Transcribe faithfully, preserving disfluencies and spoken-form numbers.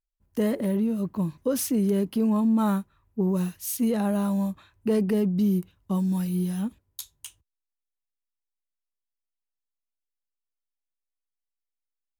tẹ ẹ̀rí ọkàn, ó sì yẹ kí wọ́n máa hùwà sí ara wọn gẹ́gẹ́ bí ọmọ ìyá.